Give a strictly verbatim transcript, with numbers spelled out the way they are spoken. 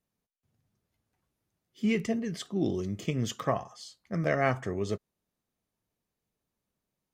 He attended school in King's Cross and thereafter was a